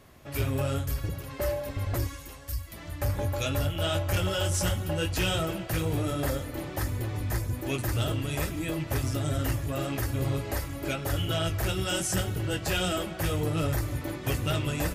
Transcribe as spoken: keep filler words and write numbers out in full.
كوا وكلنا كلا سند جام كوا ورتام يم فرزان فام كوا كلنا كلا سند جام كوا ورتام